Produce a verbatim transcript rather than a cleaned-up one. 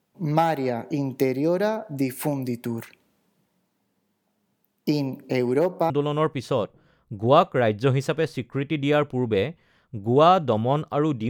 Maria interiora diffunditur. In Europa আন্দোলনৰ পিছত গোৱাক ৰাজ্য হিচাপে স্বীকৃতি দিয়াৰ পূৰ্বে গোৱা দমন আৰু